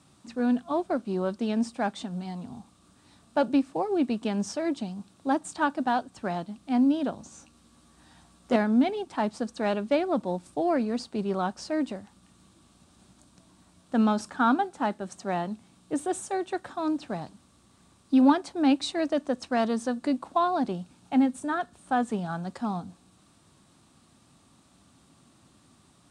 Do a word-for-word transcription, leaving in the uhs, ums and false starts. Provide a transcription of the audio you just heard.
through an overview of the instruction manual. But before we begin serging, let's talk about thread and needles. There are many types of thread available for your SpeedyLock serger. The most common type of thread is the serger cone thread. You want to make sure that the thread is of good quality and it's not fuzzy on the cone.